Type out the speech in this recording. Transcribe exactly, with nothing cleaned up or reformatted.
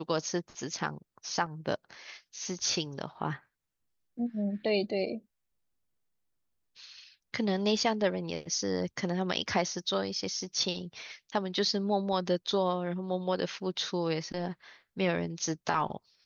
如果是职场上的事情的话，嗯，对对，可能内向的人也是，可能他们一开始做一些事情，他们就是默默的做，然后默默的付出，也是没有人知道。